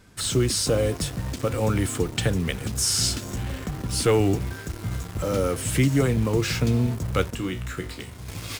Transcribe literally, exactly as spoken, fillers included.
suicide, but only for ten minutes. So uh, feel your emotion, but do it quickly.